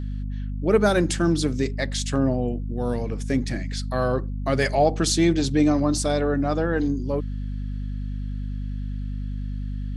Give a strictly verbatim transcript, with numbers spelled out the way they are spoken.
What about in terms of the external world of think tanks? Are are they all perceived as being on one side or another and low?